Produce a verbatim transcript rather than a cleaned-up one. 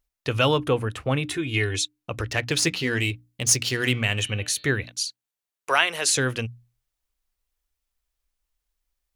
developed over twenty-two years of protective security and security management experience. Brian has served in